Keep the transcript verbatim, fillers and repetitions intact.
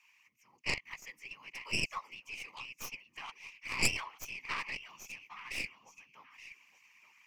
它甚至也会推动你继续往前的。还有其他的一些方式，我们都